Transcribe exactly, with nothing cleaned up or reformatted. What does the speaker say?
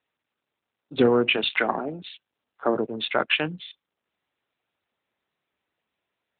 There were just drawings, coded instructions.